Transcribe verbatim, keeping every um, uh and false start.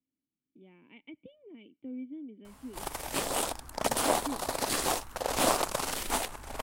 Yeah, I, I think like tourism is a huge, a huge